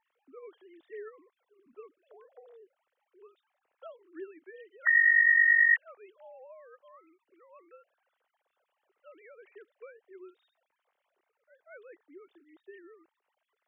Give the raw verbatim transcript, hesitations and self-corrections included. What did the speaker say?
Lucy's here. The portal was not really big. Yeah, they all are on, you know, on the, on the other ships, but it was, I, I like the O C D C room.